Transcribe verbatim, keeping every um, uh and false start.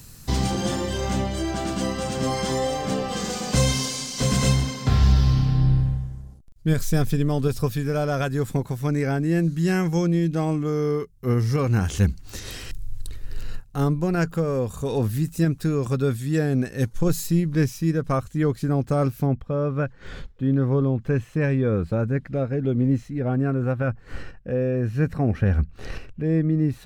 Merci infiniment d'être fidèle à la radio francophone iranienne. Bienvenue dans le euh, journal. Un bon accord au huitième tour de Vienne est possible si les parties occidentales font preuve d'une volonté sérieuse, a déclaré le ministre iranien des Affaires étrangères. Les ministres